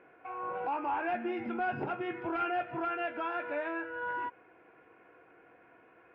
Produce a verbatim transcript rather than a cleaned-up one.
हमारे बीच में सभी पुराने पुराने गायक हैं।